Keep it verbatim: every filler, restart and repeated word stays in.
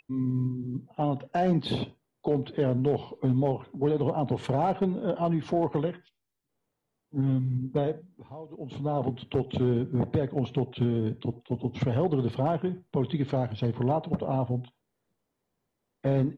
Um, aan het eind komt er nog een, worden er nog een aantal vragen uh, aan u voorgelegd. Um, wij houden ons vanavond tot, uh, we beperken ons tot, uh, tot, tot, tot verhelderende vragen. Politieke vragen zijn voor later op de avond. En